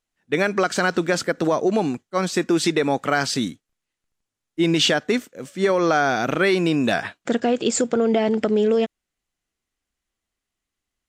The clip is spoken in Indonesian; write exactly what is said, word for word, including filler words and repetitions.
dengan pelaksana tugas Ketua Umum Konstitusi Demokrasi. Inisiatif Viola Reininda. Terkait isu penundaan pemilu yang